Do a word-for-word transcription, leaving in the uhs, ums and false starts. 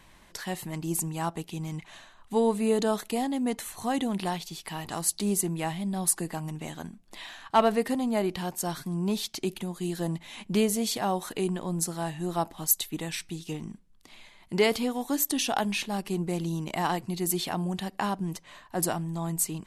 Treffen in diesem Jahr beginnen, wo wir doch gerne mit Freude und Leichtigkeit aus diesem Jahr hinausgegangen wären. Aber wir können ja die Tatsachen nicht ignorieren, die sich auch in unserer Hörerpost widerspiegeln. Der terroristische Anschlag in Berlin ereignete sich am Montagabend, also am neunzehnten